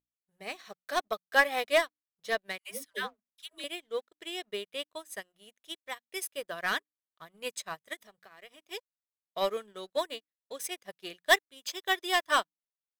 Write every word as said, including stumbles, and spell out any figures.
मैं हक्का-बक्का रह गया जब मैंने सुना कि मेरे लोकप्रिय बेटे को संगीत की प्रैक्टिस के दौरान अन्य छात्र धमका रहे थे और उन लोगों ने उसे धकेलकर पीछे कर दिया था।